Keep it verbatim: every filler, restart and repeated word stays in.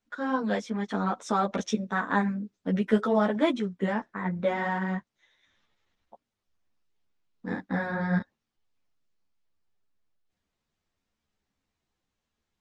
Kak, nggak cuma soal soal percintaan, lebih ke keluarga juga ada. Heeh.